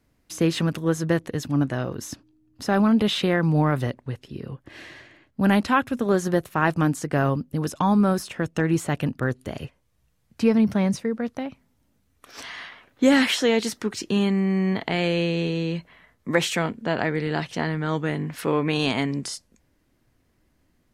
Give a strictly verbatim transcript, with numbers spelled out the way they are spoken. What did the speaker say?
Conversation with Elizabeth is one of those, so I wanted to share more of it with you. When I talked with Elizabeth five months ago, it was almost her thirty-second birthday. Do you have any plans for your birthday? Yeah, actually, I just booked in a restaurant that I really like down in Melbourne for me and